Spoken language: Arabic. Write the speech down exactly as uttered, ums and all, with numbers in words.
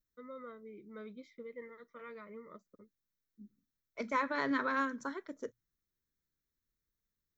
هما ما, بي... ما بيجيش في بالي ان انا اتفرج عليهم اصلا. انت عارفه انا بقى هنصحك